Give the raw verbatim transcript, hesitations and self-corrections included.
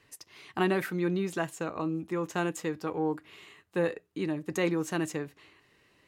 And I know from your newsletter on the alternative dot org that, you know, the Daily Alternative,